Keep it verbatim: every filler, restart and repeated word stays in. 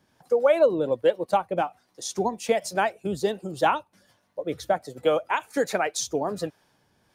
to wait a little bit. We'll talk about the storm chance tonight, who's in, who's out, what we expect as we go after tonight's storms. And